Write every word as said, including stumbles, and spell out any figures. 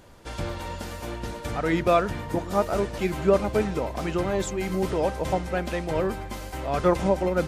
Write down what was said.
আৰু এইবাৰ প্ৰকাশ আৰক্ষীৰ বৃহৎ সাফল্য আমি জনাই আছোঁ এই মুহূৰ্তত অসম প্ৰাইম টাইমৰ দৰ্শকসকলৰ